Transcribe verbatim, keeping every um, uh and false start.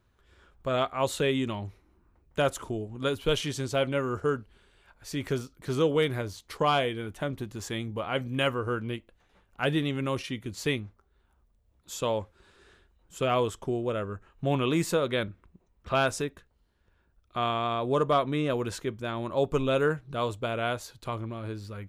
But I'll say, you know, that's cool, especially since I've never heard. See, because because Lil Wayne has tried and attempted to sing, but I've never heard Nick. I didn't even know she could sing. So, so that was cool. Whatever. Mona Lisa again, classic. Uh, What About Me? I would have skipped that one. Open Letter, that was badass. Talking about his like